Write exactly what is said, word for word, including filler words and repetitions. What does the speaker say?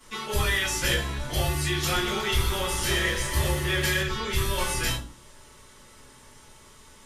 Boje se, momci žanju i kose, stoplje vežu i nose.